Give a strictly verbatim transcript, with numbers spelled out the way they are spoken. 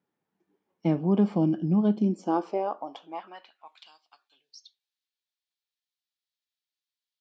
Er wurde von Nurettin Zafer und Mehmet Oktav abgelöst.